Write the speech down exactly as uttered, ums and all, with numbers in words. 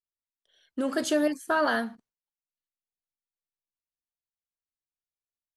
Nunca tinha ouvido falar.